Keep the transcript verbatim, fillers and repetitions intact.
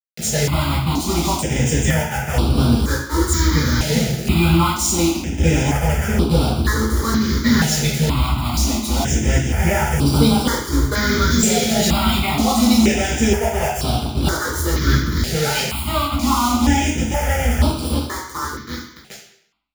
Stay home. It's really hot in here today. Do you not sleep? Yeah. What did you get back to? Still calm.